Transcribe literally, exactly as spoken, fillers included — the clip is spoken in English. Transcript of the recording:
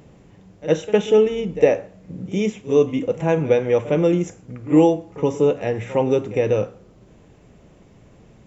especially that this will be a time when your families grow closer and stronger together